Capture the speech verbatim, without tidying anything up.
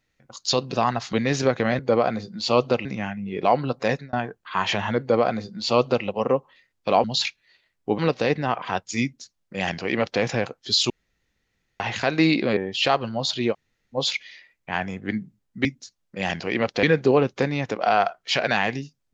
الاقتصاد بتاعنا بالنسبة كمان نبدأ بقى نصدر، يعني العملة بتاعتنا عشان هنبدأ بقى نصدر لبره في العملة مصر، والعملة بتاعتنا هتزيد، يعني القيمة بتاعتها في السوق هيخلي الشعب المصري مصر يعني بن- بيت، يعني القيمة بتاعت بين الدول التانية تبقى شأن عالي.